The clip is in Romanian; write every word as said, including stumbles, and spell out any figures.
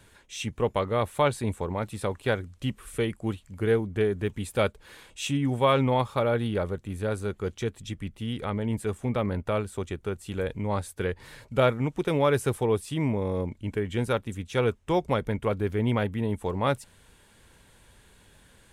și propaga false informații sau chiar deepfake-uri greu de depistat. Și Yuval Noah Harari avertizează că ChatGPT amenință fundamental societățile noastre. Dar nu putem oare să folosim uh, inteligența artificială tocmai pentru a deveni mai bine informați?